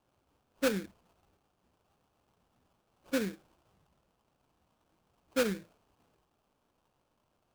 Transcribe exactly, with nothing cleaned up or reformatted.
Hm. Hm. Hm.